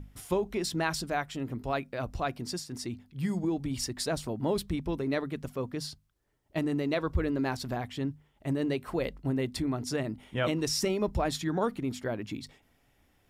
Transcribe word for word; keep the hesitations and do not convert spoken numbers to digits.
focus, massive action, and comply, apply consistency, you will be successful. Most people, they never get the focus, and then they never put in the massive action, and then they quit when they're two months in. Yep. And the same applies to your marketing strategies.